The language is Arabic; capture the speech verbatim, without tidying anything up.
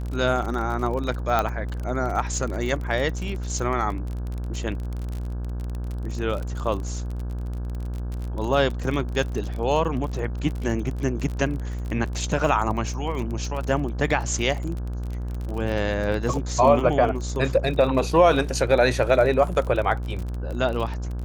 لا، انا انا اقول لك بقى على حاجه. انا احسن ايام حياتي في الثانويه العامه، مش هنا، مش دلوقتي خالص. والله بكلمك بجد، الحوار متعب جدا جدا جدا. انك تشتغل على مشروع، والمشروع ده منتجع سياحي، ولازم هقول لك تصممه من انا، انت الصفر. انت المشروع اللي انت شغال عليه شغال عليه لوحدك ولا معاك تيم؟ لا، لوحدي.